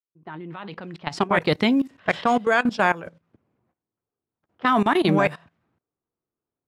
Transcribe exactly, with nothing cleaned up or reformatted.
dans l'univers des communications ouais. marketing. Fait que ton brand gère là. Quand même. Ouais.